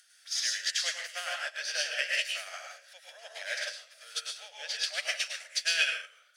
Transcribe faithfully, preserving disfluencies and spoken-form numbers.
Series twenty-five, episode eighty-five, for broadcast on the first of August twenty twenty-two.